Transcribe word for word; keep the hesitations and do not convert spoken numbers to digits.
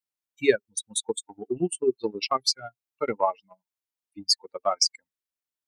і етнос московського улусу залишався переважно фінсько-татарським.